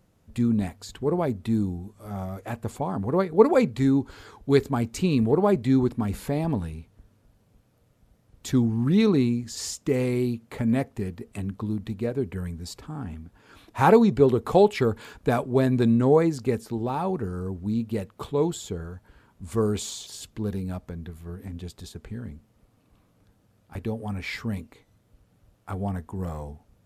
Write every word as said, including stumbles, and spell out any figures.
do next? What do I do uh, at the farm? What do I what do I do with my team? What do I do with my family to really stay connected and glued together during this time? How do we build a culture that when the noise gets louder, we get closer versus splitting up and diver- and just disappearing? I don't want to shrink. I want to grow.